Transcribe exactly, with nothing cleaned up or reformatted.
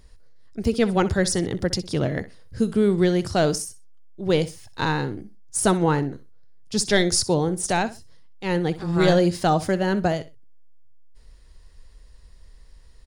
I'm thinking of one person in particular who grew really close with um, someone just during school and stuff, and like uh-huh. really fell for them, but